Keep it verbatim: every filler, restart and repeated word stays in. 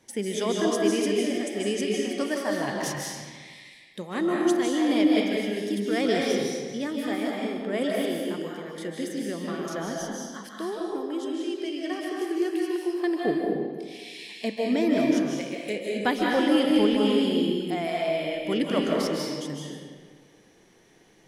Στηριζόταν, στηρίζεται και θα στηρίζεται και αυτό δεν θα αλλάξει. Το αν όμως θα είναι πετροχημικής προέλευσης ή αν θα έχουν προέλθει από την αξιοποίηση της βιομάζας, αυτό νομίζω ότι περιγράφει τη δουλειά του χημικού-μηχανικού. Επομένως, ε, ε, υπάρχει πολύ, πολύ, ε, πολύ πρόκληση.